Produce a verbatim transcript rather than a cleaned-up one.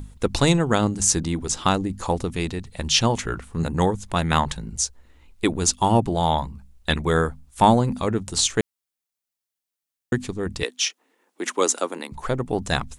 The plain around the city was highly cultivated and sheltered from the north by mountains. It was oblong, and where, falling out of the circular ditch, which was of an incredible depth,